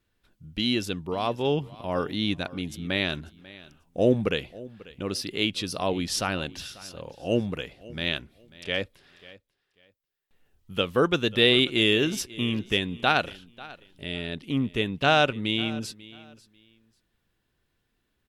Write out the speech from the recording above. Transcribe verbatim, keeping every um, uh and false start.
B is in Bravo, R E, that means man. Hombre. Notice the H is always silent. So, hombre, man. Okay? The verb of the day is intentar. And intentar means